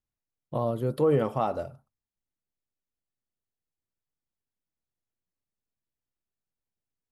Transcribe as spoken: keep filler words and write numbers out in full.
哦，就多元化的。